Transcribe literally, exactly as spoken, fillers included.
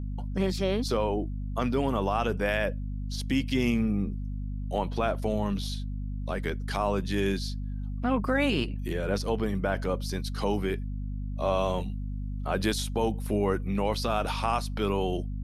Mm-hmm. So I'm doing a lot of that, speaking on platforms like at colleges. Oh, great. Yeah, that's opening back up since COVID. Um, I just spoke for Northside Hospital